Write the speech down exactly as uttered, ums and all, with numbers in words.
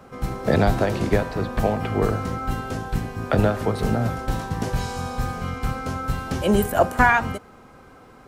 And I think he got to the point where enough was enough. And it's a problem.